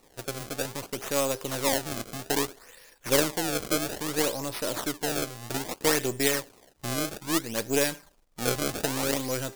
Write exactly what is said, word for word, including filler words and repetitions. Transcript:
je to tento ten speciál jako nezáleží výkon. Vzhledem k tomu, že myslím, že ono se asi po blízké době nic dít nebude, možná se měli možná